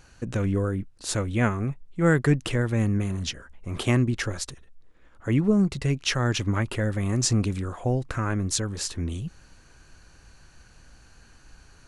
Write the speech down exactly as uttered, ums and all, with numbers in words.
Though you're so young, you are a good caravan manager and can be trusted. Are you willing to take charge of my caravans and give your whole time and service to me?"